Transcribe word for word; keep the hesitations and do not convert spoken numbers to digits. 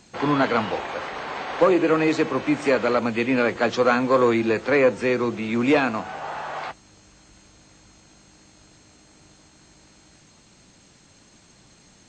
con una gran botta. Poi Veronese propizia dalla bandierina del calcio d'angolo il tre a zero di Giuliano.